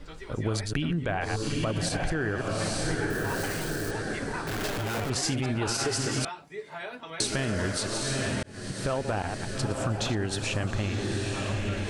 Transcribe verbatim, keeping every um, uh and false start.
was beaten back by the superior, not receiving the assistance. Spaniards fell back to the frontiers of Champagne.